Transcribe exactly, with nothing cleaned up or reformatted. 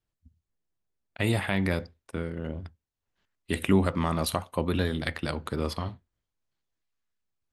اي حاجة ت- ياكلوها بمعنى صح، قابلة للاكل او كده صح.